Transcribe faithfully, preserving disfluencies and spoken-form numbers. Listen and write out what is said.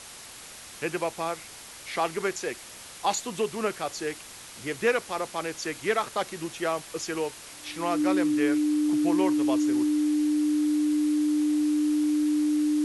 Հետևաբար շարգվեցեք, Աստուծո դունը կացեք եւ դերը փարապանեցեք երախտագիտությամբ ասելով շնորհակալ եմ Տեր քու բոլոր դվածներուդ